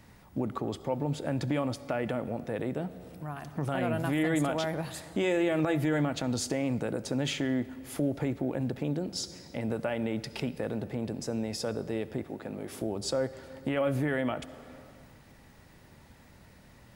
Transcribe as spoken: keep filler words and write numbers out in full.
would cause problems. And to be honest, they don't want that either. Right. They got enough very things much, to worry about. Yeah, yeah, and they very much understand that it's an issue for people independence and that they need to keep that independence in there so that their people can move forward. So, yeah, I very much